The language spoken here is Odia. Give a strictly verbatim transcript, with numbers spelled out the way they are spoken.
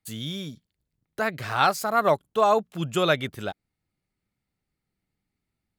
ଛି! ତା' ଘା' ସାରା ରକ୍ତ ଆଉ ପୁଜ ଲାଗିଥିଲା ।